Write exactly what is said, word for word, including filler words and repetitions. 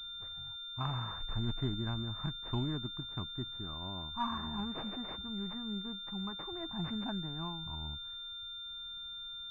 아, 다이어트 얘기를 하면 하루 종일해도 끝이 없겠죠. 아, 네. 진짜 지금 요즘 이게 정말 초미의 관심사인데요. 어.